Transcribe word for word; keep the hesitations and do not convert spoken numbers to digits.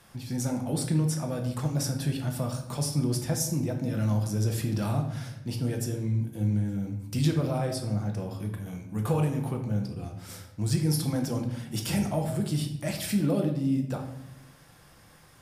ich will nicht sagen ausgenutzt, aber die konnten das natürlich einfach kostenlos testen. Die hatten ja dann auch sehr, sehr viel da. Nicht nur jetzt im, im D J-Bereich, sondern halt auch Recording-Equipment oder Musikinstrumente. Und ich kenne auch wirklich echt viele Leute, die da